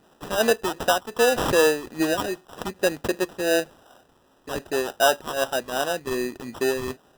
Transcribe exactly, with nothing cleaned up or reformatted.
Climate is tropical, so you want to keep them typical, like the Alta Hagana, the, the